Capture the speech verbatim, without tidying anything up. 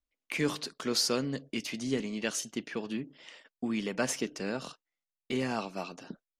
Kurt Clauson étudie à l'université Purdue, où il est basketteur, et à Harvard.